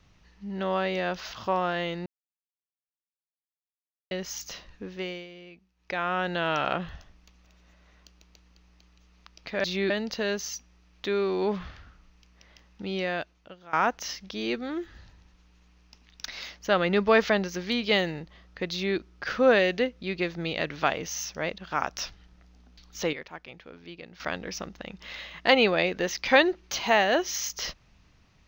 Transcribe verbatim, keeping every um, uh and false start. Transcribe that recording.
Neuer Freund ist Veganer. Könntest du mir Rat geben? So, my new boyfriend is a vegan. Could you, could you give me advice, right? Rat. Say you're talking to a vegan friend or something. Anyway, this könntest